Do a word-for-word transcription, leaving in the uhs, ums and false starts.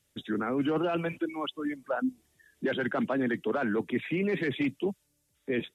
gestionado. Yo realmente no estoy en plan de hacer campaña electoral. Lo que sí necesito es